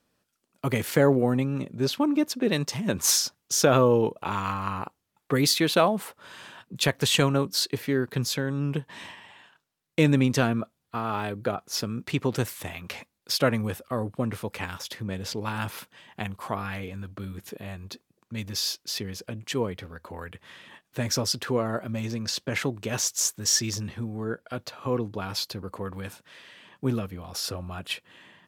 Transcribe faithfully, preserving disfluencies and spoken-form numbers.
Okay, fair warning. This one gets a bit intense. So uh, brace yourself. Check the show notes if you're concerned. In the meantime, I've got some people to thank, starting with our wonderful cast who made us laugh and cry in the booth and made this series a joy to record. Thanks also to our amazing special guests this season who were a total blast to record with. We love you all so much.